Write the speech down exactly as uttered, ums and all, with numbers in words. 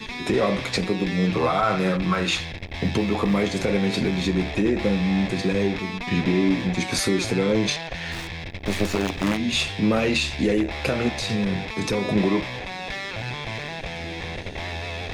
T, óbvio que tinha todo mundo lá, né? Mas o público mais necessariamente L G B T, então muitas lésbicas, muitos gays, muitas pessoas trans, muitas pessoas bis, mas, e aí também tinha, eu tinha algum grupo